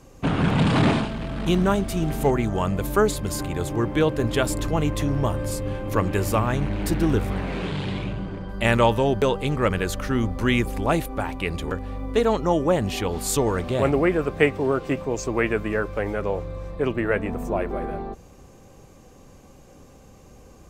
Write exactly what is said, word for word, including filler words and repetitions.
In nineteen forty-one, the first mosquitoes were built in just twenty-two months, from design to delivery. And although Bill Ingram and his crew breathed life back into her, they don't know when she'll soar again. When the weight of the paperwork equals the weight of the airplane, it'll, it'll be ready to fly by then.